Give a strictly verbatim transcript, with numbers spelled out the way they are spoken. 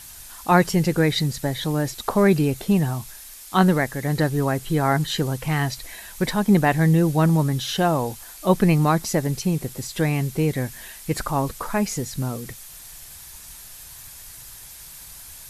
Arts Integration Specialist Corey Diaquino. On the record on W I P R, I'm Sheila Cast. We're talking about her new one-woman show, opening March seventeenth at the Strand Theater. It's called Crisis Mode.